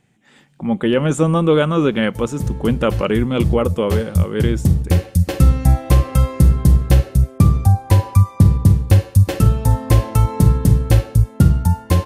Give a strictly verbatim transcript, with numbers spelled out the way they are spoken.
Como que ya me están dando ganas de que me pases tu cuenta para irme al cuarto a ver, a ver este...